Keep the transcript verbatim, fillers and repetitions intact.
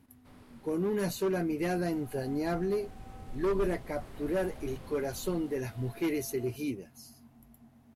Con una sola mirada entrañable logra capturar el corazón de las mujeres elegidas.